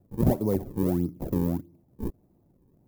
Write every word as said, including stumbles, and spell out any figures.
right the way through to